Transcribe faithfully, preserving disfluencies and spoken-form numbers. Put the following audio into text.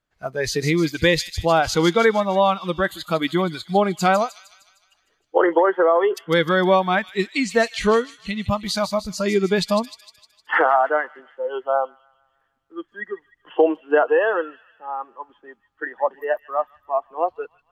Uh, they said he was the best player. So we've got him on the line on the Breakfast Club. He joins us. Good morning, Taylor. Morning, boys. How are we? We're very well, mate. Is, is that true? Can you pump yourself up and say you're the best on? Uh, I don't think so. There's, um, there's a few good performances out there, and um, obviously a pretty hot hit out for us last night, but